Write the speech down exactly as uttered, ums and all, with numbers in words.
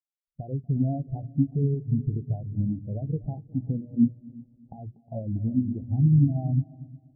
برای که ما تصدیق اینکه به ترجمه می‌شود رو تحقیق کنیم از آلبومی به همین نام